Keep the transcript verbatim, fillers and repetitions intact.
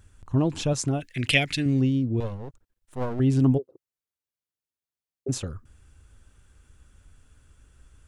Colonel Chestnut and Captain Lee will, for a reasonable answer.